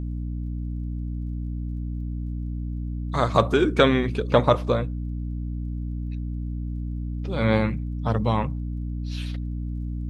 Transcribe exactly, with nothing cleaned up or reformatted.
حطيت كم كم حرف طيب؟ تمام، أربعة.